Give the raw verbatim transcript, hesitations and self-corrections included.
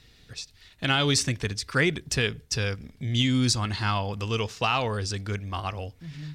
And I always think that it's great to to muse on how the little flower is a good model mm-hmm.